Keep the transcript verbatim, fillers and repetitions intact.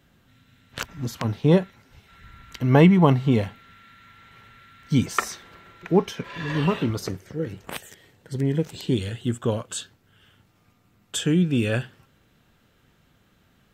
This one here, and maybe one here. Yes, or two. You might be missing three, because when you look here, you've got two there,